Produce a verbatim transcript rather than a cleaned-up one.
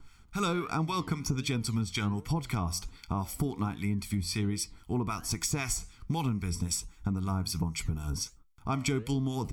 Hello and welcome to the Gentleman's Journal podcast, our fortnightly interview series all about success, modern business and the lives of entrepreneurs. I'm Joe Bullmore,